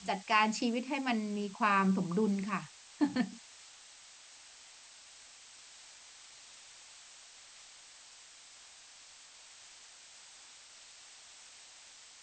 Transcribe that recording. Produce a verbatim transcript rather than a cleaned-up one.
จัดการชีวิตให้มันมีความสมดุลค่ะ